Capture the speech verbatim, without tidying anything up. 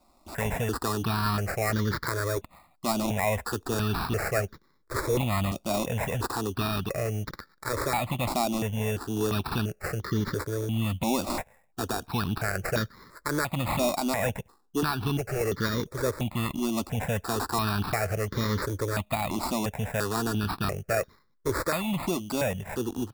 Franchise going down, Foreman was kind of like running all of cryptos, just like sitting on it, right? It was, it was kind of good, and I saw, I think I saw an interview with you, like some, some tweets with you, you were bullish at that point in time, so I'm not gonna say, I'm not like, you're not vindicated, right? Because I think you're, you're looking for a price call around five hundred K or something like that, you're still looking for a run on this thing, but it's starting to feel good for the E T